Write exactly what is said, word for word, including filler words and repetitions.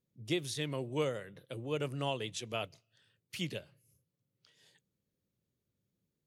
gives him a word, a word of knowledge about Peter.